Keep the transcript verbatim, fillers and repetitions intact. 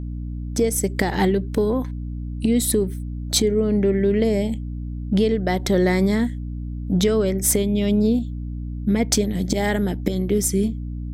Jessica Alupo, Yusuf Chirundu Lule, Gilbert Olanya, Joel Senyonyi, Martin Ojar Mapendusi,